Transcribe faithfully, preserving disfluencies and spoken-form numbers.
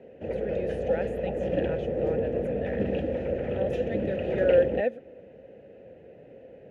to reduce stress thanks to the ashwagandha that's in there. I also drink their pure every